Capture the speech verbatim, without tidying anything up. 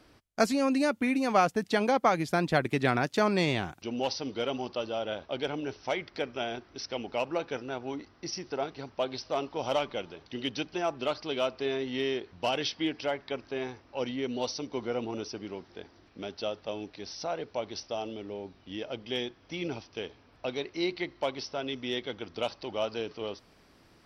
ਅਸੀਂ ਆਉਂਦੀਆਂ ਪੀੜ੍ਹੀਆਂ ਵਾਸਤੇ ਚੰਗਾ ਪਾਕਿस्तान ਛੱਡ ਕੇ ਜਾਣਾ ਚਾਹੁੰਦੇ ਹਾਂ। जो मौसम गर्म होता जा रहा है, अगर हमने फाइट करना है, इसका मुकाबला करना है, वो इसी तरह कि हम पाकिस्तान को हरा कर दें, क्योंकि जितने आप दरख्त लगाते हैं ये बारिश भी अट्रैक्ट करते हैं और ये मौसम को गर्म होने से भी रोकते हैं। मैं चाहता हूँ कि सारे पाकिस्तान में लोग ये अगले तीन हफ्ते अगर एक एक पाकिस्तानी भी एक अगर दरख्त उगा दे तो